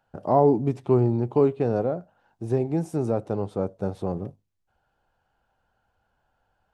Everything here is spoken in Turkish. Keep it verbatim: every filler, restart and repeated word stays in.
Al Bitcoin'ini koy kenara. Zenginsin zaten o saatten sonra.